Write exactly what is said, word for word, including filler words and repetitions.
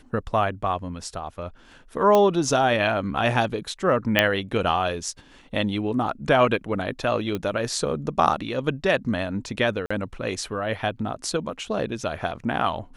replied Baba Mustapha. "For old as I am, I have extraordinary good eyes, and you will not doubt it when I tell you that I sewed the body of a dead man together in a place where I had not so much light as I have now,